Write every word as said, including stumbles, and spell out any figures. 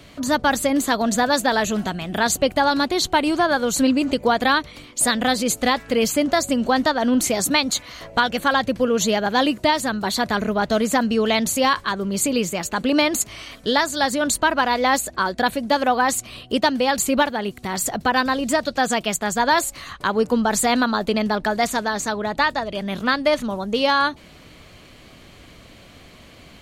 dotze per cent segons dades de l'Ajuntament. Respecte del mateix període de dos mil vint-i-quatre s'han registrat tres-centes cinquanta denúncies menys. Pel que fa a la tipologia de delictes, han baixat els robatoris amb violència a domicilis i establiments, les lesions per baralles, el tràfic de drogues i també els ciberdelictes. Per analitzar totes aquestes dades, avui conversem amb el tinent d'alcaldessa de Seguretat, Adrián Hernández. Molt bon dia.